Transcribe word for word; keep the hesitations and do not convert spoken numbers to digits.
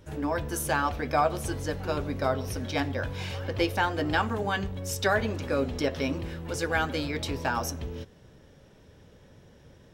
North to south, regardless of zip code, regardless of gender. But they found the number one starting to go dipping was around the year two thousand.